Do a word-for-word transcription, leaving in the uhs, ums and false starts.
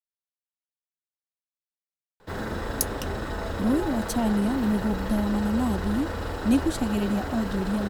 Rũũĩ rwa Chania na mĩgũnda ya mananathi nĩigucagĩrĩria onjoria.